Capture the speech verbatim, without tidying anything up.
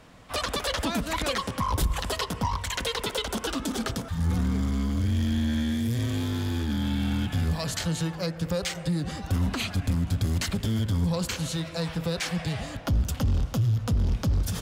Five seconds. Du hast sich echt fett verdient. Du hast dich echt fett verdient.